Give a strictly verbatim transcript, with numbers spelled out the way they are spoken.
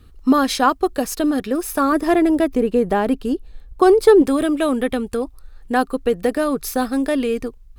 మా షాపు కస్టమర్లు సాధారణంగా తిరిగే దారికి కొంచెం దూరంలో ఉండటంతో నాకు పెద్దగా ఉత్సాహంగా లేదు.